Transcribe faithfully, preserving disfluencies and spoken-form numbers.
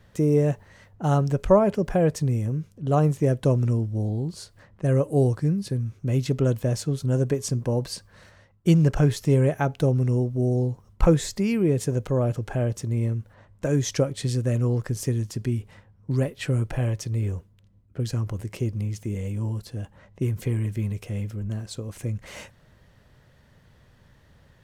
The, um, the parietal peritoneum lines the abdominal walls. There are organs and major blood vessels and other bits and bobs in the posterior abdominal wall, posterior to the parietal peritoneum. Those structures are then all considered to be retroperitoneal. For example, the kidneys, the aorta, the inferior vena cava, and that sort of thing.